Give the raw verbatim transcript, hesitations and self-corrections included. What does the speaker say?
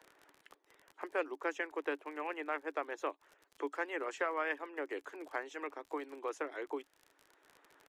한편 루카셴코 대통령은 이날 회담에서 북한이 러시아와의 협력에 큰 관심을 갖고 있는 것을 알고 있